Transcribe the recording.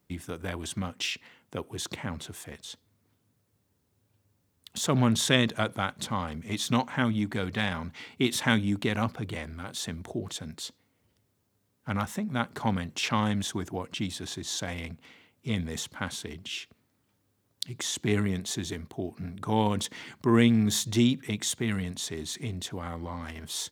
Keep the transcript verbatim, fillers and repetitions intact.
that there was much that was counterfeit. Someone said at that time, it's not how you go down, it's how you get up again that's important. And I think that comment chimes with what Jesus is saying in this passage. Experience is important. God brings deep experiences into our lives.